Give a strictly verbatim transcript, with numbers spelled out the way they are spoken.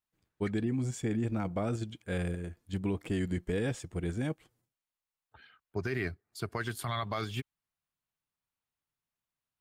Poderíamos inserir na base de, é, de bloqueio do I P S, por exemplo? Poderia. Você pode adicionar na base de